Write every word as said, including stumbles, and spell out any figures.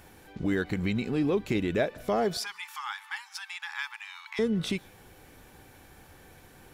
We are conveniently located at five seventy-five Manzanita Avenue in Chico.